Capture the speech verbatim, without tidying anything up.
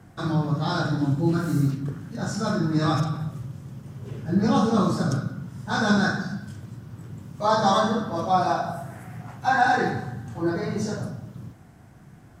رحمه الله تعالى في منظومته بأسباب الميراث. الميراث له سبب. هذا مات فأتى رجل وقال أنا أرث ولديني سبب